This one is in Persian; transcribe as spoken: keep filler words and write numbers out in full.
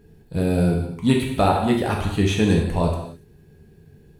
یک با... یک اپلیکیشن پاد